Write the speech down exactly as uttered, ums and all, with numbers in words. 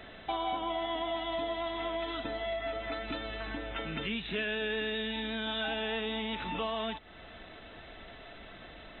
Dzisiaj